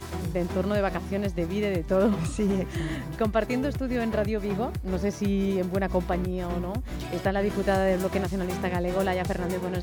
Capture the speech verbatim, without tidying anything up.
de entorno, de vacaciones, de vida, de todo. Sí, exacto. Compartiendo estudio en Radio Vigo, no sé si en buena compañía o no, está la diputada del Bloque Nacionalista Galego, Laia Fernández. Buenos